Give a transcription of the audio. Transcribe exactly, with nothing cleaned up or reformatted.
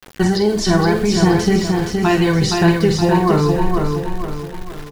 Residents are represented by their respective borough.